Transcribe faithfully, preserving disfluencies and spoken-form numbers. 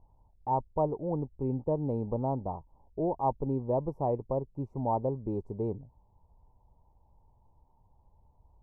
Apple हून printer नेईं बनांदा, ओह् अपनी वैबसाइट पर किश मॉडल बेचदे न।